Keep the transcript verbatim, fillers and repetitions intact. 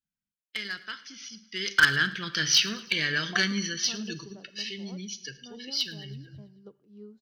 Elle a participé à l'implantation et à l'organisation de groupes féministes professionnels.